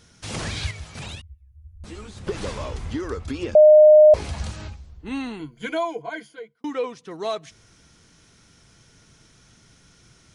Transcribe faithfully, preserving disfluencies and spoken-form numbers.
Deuce Bigalow, European. Hmm, you know, I say kudos to Rob.